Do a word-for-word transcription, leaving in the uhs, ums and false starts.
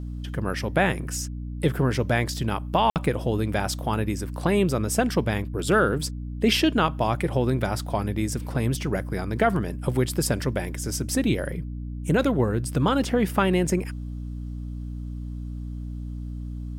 to commercial banks. If commercial banks do not balk at holding vast quantities of claims on the central bank reserves, they should not balk at holding vast quantities of claims directly on the government, of which the central bank is a subsidiary. In other words, the monetary financing